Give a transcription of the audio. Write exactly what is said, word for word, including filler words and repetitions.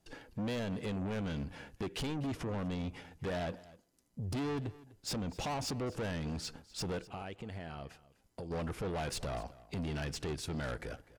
men and women that came before me that did some impossible things so that I can have a wonderful lifestyle in the United States of America.